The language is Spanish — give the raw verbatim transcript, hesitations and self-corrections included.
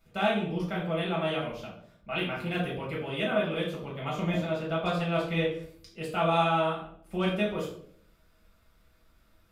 tal, y buscan con él la malla rosa. Vale, imagínate, porque podían haberlo hecho, porque más o menos en las etapas en las que estaba fuerte, pues